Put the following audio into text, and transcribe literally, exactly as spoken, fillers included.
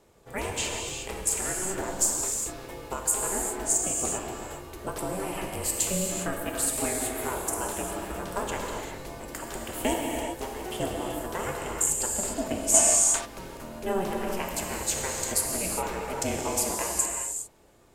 Branch and start on the box. Box cutter, staple them. Luckily I had these two perfect squares of rods left over from our project. I cut them to fit, then I peeled off the back and stuck it to the base. Knowing that my cats are going to scratch this pretty hard, it did also add